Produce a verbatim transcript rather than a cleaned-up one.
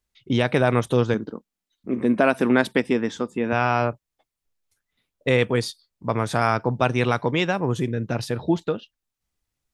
y ya quedarnos todos dentro. Intentar hacer una especie de sociedad, eh, pues vamos a compartir la comida, vamos a intentar ser justos